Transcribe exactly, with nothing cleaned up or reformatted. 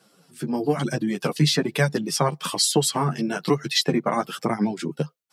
في موضوع الأدوية، ترى في الشركات اللي صار تخصصها إنها تروح وتشتري براءات اختراع موجودة،